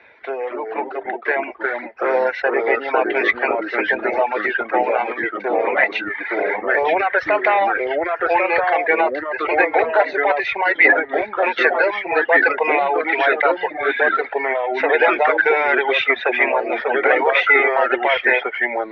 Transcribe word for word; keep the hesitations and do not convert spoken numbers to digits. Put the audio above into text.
lucru că putem să revenim atunci când suntem dezamăgiți după un anumit meci. Una peste alta, un campionat destul de bun, dar se poate și mai bine. Nu cedăm, ne batem până la ultima etapă. Să vedem dacă reușim să fim în play-off și mai departe